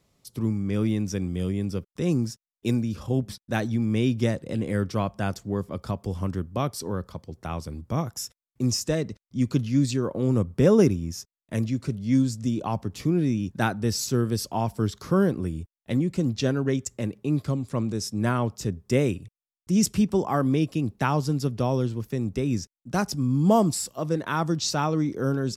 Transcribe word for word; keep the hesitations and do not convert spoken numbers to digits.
through millions and millions of things in the hopes that you may get an airdrop that's worth a couple hundred bucks or a couple thousand bucks. Instead, you could use your own abilities and you could use the opportunity that this service offers currently, and you can generate an income from this now today. These people are making thousands of dollars within days. That's months of an average salary earner's